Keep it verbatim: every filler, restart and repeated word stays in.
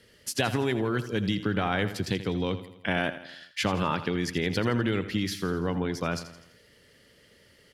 it's definitely worth a deeper dive to take a look at Sean Hochuli's games. I remember doing a piece for Rumblings last